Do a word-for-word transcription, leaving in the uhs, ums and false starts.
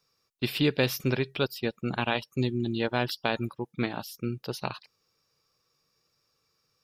Die vier besten Drittplatzierten erreichten neben den jeweils beiden Gruppenersten das Achtelfinale.